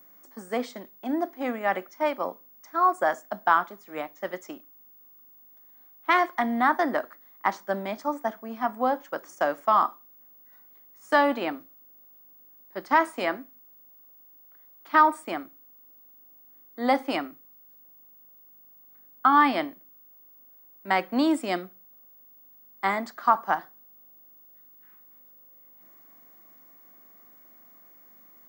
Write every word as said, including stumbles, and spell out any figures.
position in the periodic table tells us about its reactivity. Have another look at the metals that we have worked with so far. Sodium, potassium, calcium, lithium, iron, magnesium, and copper.